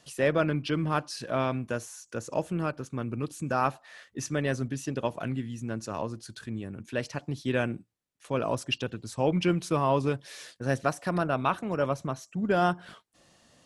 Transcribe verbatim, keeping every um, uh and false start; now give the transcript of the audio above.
selber ein Gym hat, ähm, das, das offen hat, das man benutzen darf, ist man ja so ein bisschen darauf angewiesen, dann zu Hause zu trainieren. Und vielleicht hat nicht jeder ein voll ausgestattetes Home Gym zu Hause. Das heißt, was kann man da machen oder was machst du da,